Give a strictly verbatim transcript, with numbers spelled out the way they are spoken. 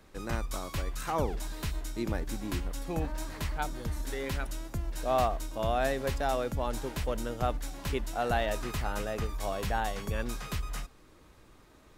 เดินหน้าต่อไปเข้าปีใหม่ที่ดีครับถูกครับเดย์ครับก็ขอให้พระเจ้าอวยพรทุกคนนะครับคิดอะไรอธิษฐานอะไรก็ขอให้ได้งั้น